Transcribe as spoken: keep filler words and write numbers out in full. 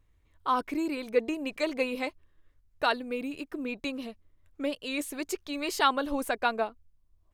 ਆਖਰੀ ਰੇਲਗੱਡੀ ਨਿਕਲ ਗਈ ਹੈ। ਕੱਲ੍ਹ ਮੇਰੀ ਇੱਕ ਮੀਟਿੰਗ ਹੈ, ਮੈਂ ਇਸ ਵਿੱਚ ਕਿਵੇਂ ਸ਼ਾਮਲ ਹੋ ਸਕਾਂਗਾ?